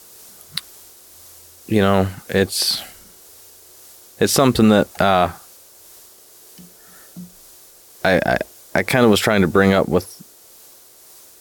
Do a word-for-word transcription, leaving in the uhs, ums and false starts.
you know, it's it's something that uh, I I, I kind of was trying to bring up with